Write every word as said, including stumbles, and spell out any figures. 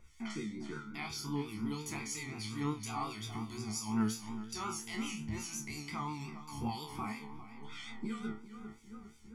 Absolutely. Real tax savings, real dollars for business owners. Does any business income qualify? You know, the